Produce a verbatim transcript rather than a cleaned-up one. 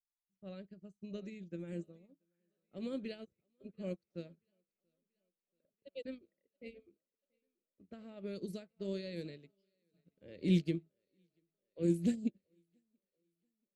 falan kafasında değildim her zaman. Ama biraz korktu. Benim şeyim daha böyle uzak doğuya yönelik e, ilgim. O yüzden